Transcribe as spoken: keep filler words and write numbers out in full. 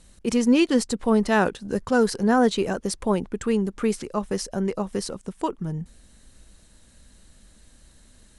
It is needless to point out the close analogy at this point between the priestly office and the office of the footman.